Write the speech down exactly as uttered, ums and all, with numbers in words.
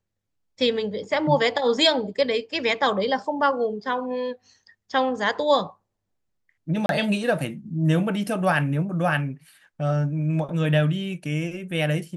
thì mình sẽ mua vé tàu riêng, thì cái đấy cái vé tàu đấy là không bao gồm trong trong giá tour. Nhưng mà em nghĩ là phải, nếu mà đi theo đoàn, nếu mà đoàn ờ, mọi người đều đi cái vé đấy thì